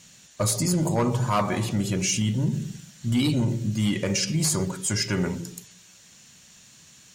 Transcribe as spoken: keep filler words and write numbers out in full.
Aus diesem Grund habe ich mich entschieden, gegen die Entschließung zu stimmen.